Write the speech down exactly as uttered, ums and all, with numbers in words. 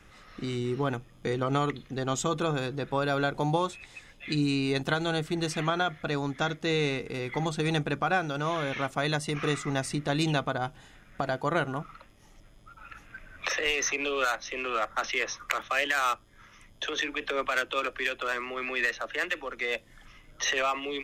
y bueno, el honor de nosotros de, de poder hablar con vos. Y entrando en el fin de semana, preguntarte eh, cómo se vienen preparando, ¿no? Eh, Rafaela siempre es una cita linda para, para correr, ¿no? Sí, sin duda, sin duda, así es. Rafaela es un circuito que para todos los pilotos es muy, muy desafiante porque se va muy,